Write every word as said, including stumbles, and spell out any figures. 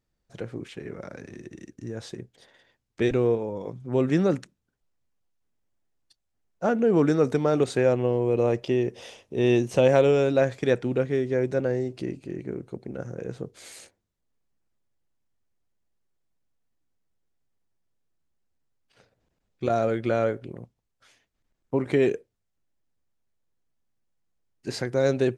Refugia y, va, y, y así. Pero volviendo al... Ah, no, y volviendo al tema del océano, ¿verdad? Que, eh, ¿sabes algo de las criaturas que, que habitan ahí? ¿Qué, qué, qué- qué opinas de eso? Claro, claro, claro. Porque, exactamente,